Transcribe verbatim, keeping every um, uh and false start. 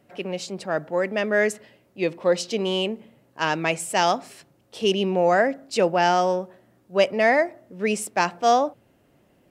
Recognition to our board members. You, of course, Janine, uh, myself, Katie Moore, Joelle Whitner, Reese Bethel,